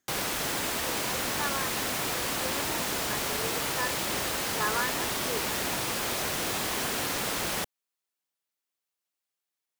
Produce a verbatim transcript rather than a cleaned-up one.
La Habana, Cuba.